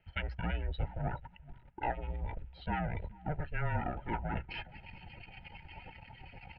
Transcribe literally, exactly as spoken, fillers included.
things three and so forth. Um, so over here we have which